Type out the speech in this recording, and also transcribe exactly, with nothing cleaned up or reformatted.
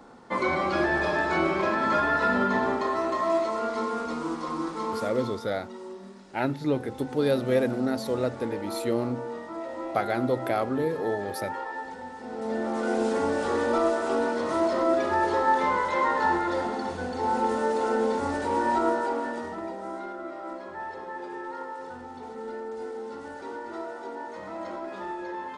¿Sabes? O sea, antes lo que tú podías ver en una sola televisión pagando cable o, o sea,